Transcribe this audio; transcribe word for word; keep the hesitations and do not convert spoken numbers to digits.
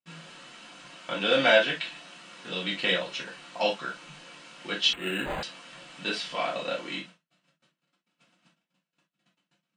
Under the magic, it'll be K-Ulcer, Ulcer, which is this file that we